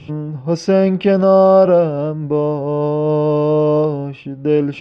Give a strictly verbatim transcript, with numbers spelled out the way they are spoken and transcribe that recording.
حسین کنارم باش، دل